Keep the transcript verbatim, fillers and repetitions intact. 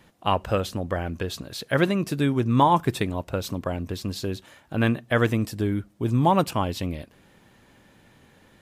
our personal brand business, everything to do with marketing our personal brand businesses, and then everything to do with monetizing it.